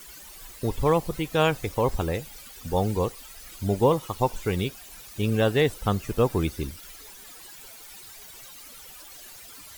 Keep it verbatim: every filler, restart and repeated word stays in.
ওঠৰ শতিকাৰ শেষৰ ফালে বংগত মোগল শাসক শ্ৰেণীক ইংৰাজে স্থানচ্যুত কৰিছিল।